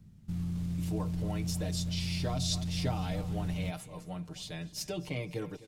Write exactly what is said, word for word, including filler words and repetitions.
Four points, that's just shy of one half of one percent. Still can't get over